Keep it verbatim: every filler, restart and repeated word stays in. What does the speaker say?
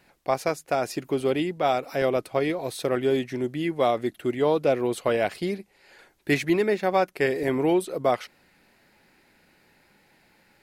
پس از تأثیرگذاری بر ایالت‌های استرالیای جنوبی و ویکتوریا در روزهای اخیر، پیش بینی می شود که امروز بخش